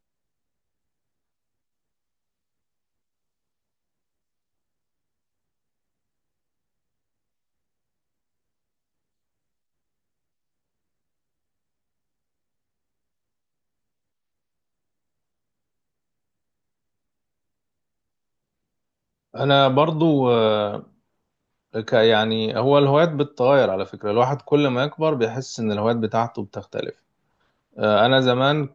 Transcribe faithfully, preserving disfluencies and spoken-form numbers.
انا برضو آه، ك يعني هو الهوايات بتتغير على فكرة. الواحد كل ما يكبر بيحس ان الهوايات بتاعته بتختلف. آه، انا زمان